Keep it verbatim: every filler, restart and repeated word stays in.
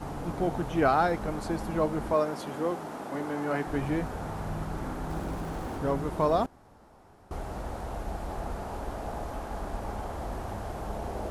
um pouco de Aika, não sei se tu já ouviu falar nesse jogo, um MMORPG. Já ouviu falar?